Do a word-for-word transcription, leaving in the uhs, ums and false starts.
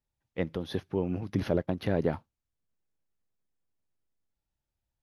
Entonces podemos utilizar la cancha de allá.